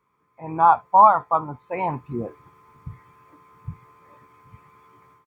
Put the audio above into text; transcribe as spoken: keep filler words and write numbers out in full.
and not far from the sand pit.